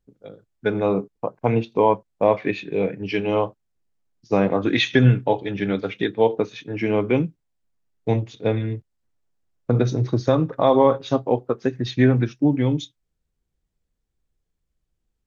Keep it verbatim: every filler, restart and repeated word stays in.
Äh, wenn da, kann ich dort, darf ich äh, Ingenieur sein. Also ich bin auch Ingenieur, da steht drauf, dass ich Ingenieur bin. Und ähm, fand das interessant, aber ich habe auch tatsächlich während des Studiums